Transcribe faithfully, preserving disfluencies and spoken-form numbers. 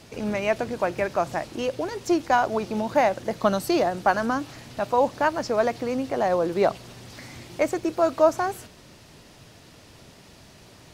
inmediato que cualquier cosa. Y una chica, wikimujer, desconocida en Panamá, la fue a buscar, la llevó a la clínica y la devolvió. Ese tipo de cosas